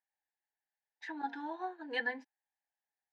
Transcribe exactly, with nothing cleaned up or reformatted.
这么多，你能